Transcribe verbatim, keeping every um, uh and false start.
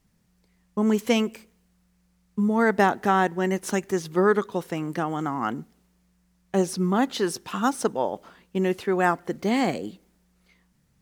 When we think more about God, when it's like this vertical thing going on, as much as possible, you know, throughout the day,